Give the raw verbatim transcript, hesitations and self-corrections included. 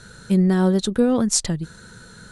And now let's go and study.